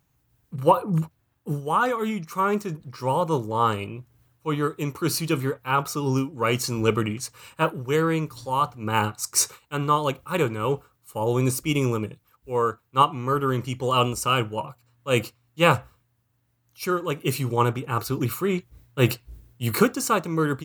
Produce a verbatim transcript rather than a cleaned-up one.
What? Why are you trying to draw the line for your in pursuit of your absolute rights and liberties at wearing cloth masks and not, like, I don't know, following the speeding limit or not murdering people out on the sidewalk? Like, yeah, sure, like, if you want to be absolutely free, like, you could decide to murder people